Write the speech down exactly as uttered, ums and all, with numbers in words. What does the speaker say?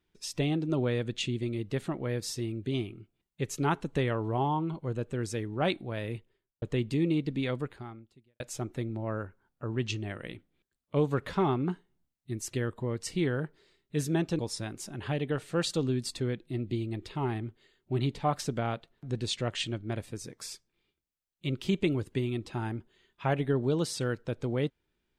stand in the way of achieving a different way of seeing being. It's not that they are wrong or that there's a right way, but they do need to be overcome to get at something more originary. Overcome, in scare quotes here, is meant in a sense, and Heidegger first alludes to it in Being and Time when he talks about the destruction of metaphysics. In keeping with Being and Time, Heidegger will assert that the way